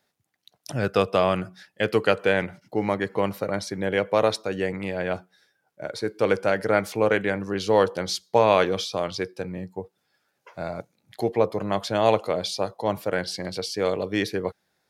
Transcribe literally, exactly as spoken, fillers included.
tota, on etukäteen kummankin konferenssin neljä parasta jengiä, ja sitten oli tämä Grand Floridian Resort and Spa, jossa on sitten niinku, ää, kuplaturnauksen alkaessa konferenssiensa sijoilla viisi